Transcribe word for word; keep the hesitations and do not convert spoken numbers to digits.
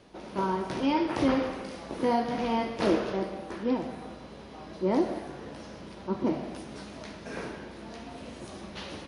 Five and six, seven and eight. That's yes. Yes? Okay.